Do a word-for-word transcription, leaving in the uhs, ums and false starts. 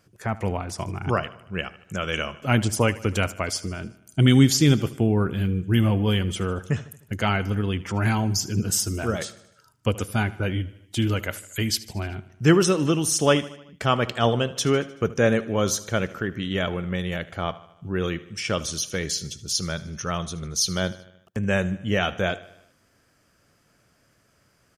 capitalize on that. Right. Yeah. No, they don't. I just like the death by cement. I mean, we've seen it before in Remo Williams where a guy literally drowns in the cement. Right. But the fact that you do like a face plant. There was a little slight comic element to it, but then it was kind of creepy. Yeah, when Maniac Cop really shoves his face into the cement and drowns him in the cement. And then, yeah, that